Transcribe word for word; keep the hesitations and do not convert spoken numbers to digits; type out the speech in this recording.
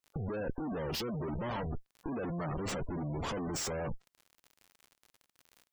وإلى جلب البعض إلى المعرفة المخلصة